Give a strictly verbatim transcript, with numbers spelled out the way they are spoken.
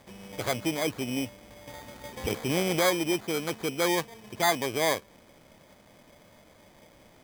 بخمسين ألف جنيه. السنيني ده اللي بيكسر المكسب دوت بتاع البازار.